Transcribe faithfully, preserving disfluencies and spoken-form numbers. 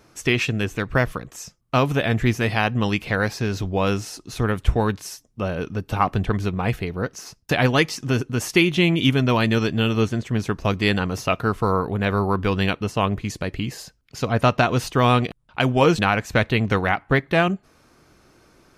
station is their preference. Of the entries they had, Malik Harris's was sort of towards the, the top in terms of my favorites. I liked the, the staging, even though I know that none of those instruments are plugged in. I'm a sucker for whenever we're building up the song piece by piece. So I thought that was strong. I was not expecting the rap breakdown.